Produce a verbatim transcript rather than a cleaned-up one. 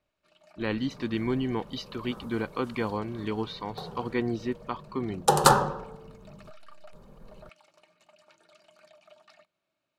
La liste des monuments historiques de la Haute-Garonne les recense, organisés par commune.